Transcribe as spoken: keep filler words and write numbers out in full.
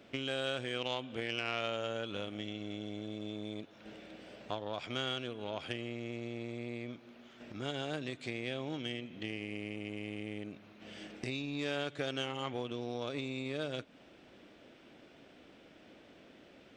لله رب العالمين الرحمن الرحيم مالك يوم الدين إياك نعبد وإياك